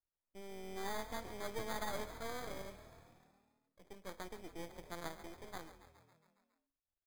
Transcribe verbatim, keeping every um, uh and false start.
no, no llegar a eso es, es importante si tienes que estar a la gente.